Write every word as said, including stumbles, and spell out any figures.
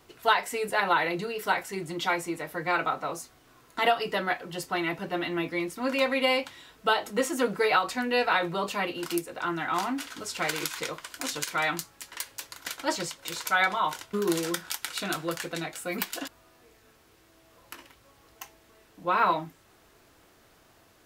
Flax seeds, I lied. I do eat flax seeds and chia seeds. I forgot about those. I don't eat them just plain. I put them in my green smoothie every day. But this is a great alternative. I will try to eat these on their own. Let's try these too. Let's just try them. Let's just, just try them all. Ooh, shouldn't have looked at the next thing. Wow.